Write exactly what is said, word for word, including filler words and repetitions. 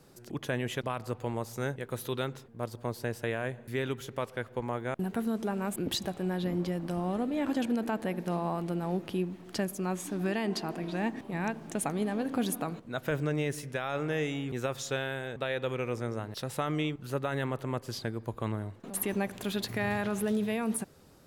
W uczeniu się bardzo pomocny. Jako student bardzo pomocny jest A I. W wielu przypadkach pomaga. Na pewno dla nas przydatne narzędzie do robienia chociażby notatek do, do nauki. Często nas wyręcza, także ja czasami nawet korzystam. Na pewno nie jest idealny i nie zawsze daje dobre rozwiązania. Czasami zadania matematyczne go pokonują. Jest jednak troszeczkę rozleniwiające.